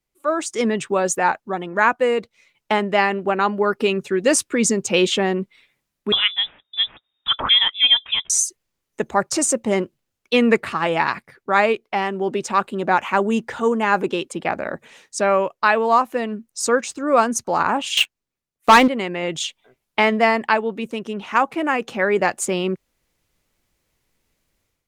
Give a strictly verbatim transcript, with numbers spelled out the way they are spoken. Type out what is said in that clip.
first image was that running rapid. And then when I'm working through this presentation, we the participant in the kayak, right? And we'll be talking about how we co-navigate together. So I will often search through Unsplash, find an image, and then I will be thinking, how can I carry that same